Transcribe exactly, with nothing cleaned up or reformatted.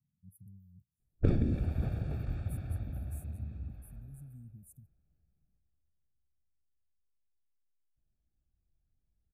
for the ride. For those of you who stuck